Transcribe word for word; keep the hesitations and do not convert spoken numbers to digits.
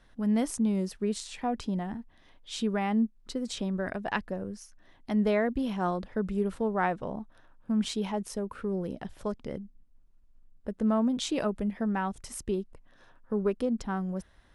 When this news reached Troutina, she ran to the Chamber of Echoes, and there beheld her beautiful rival, whom she had so cruelly afflicted. But the moment she opened her mouth to speak, her wicked tongue was